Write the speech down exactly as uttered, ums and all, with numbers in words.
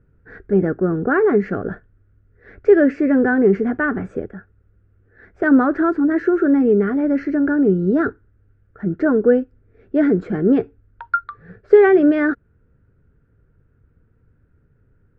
背得滚瓜烂熟了。这个市政纲领是他爸爸写的，像毛超从他叔叔那里拿来的市政纲领一样，很正规，也很全面。虽然里面